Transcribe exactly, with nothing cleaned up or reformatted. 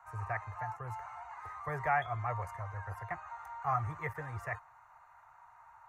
his attack and defense for his for his guy. Um, my voice cut out there for a second. Um, he instantly sec.